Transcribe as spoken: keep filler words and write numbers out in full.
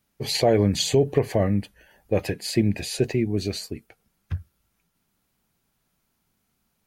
of silence so profound that it seemed the city was asleep.